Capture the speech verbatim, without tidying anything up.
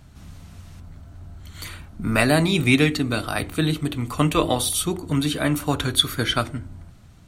Melanie wedelte bereitwillig mit dem Kontoauszug, um sich einen Vorteil zu verschaffen.